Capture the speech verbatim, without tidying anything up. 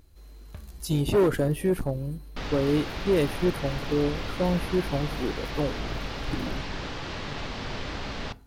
锦绣神须虫为叶须虫科双须虫属的动物。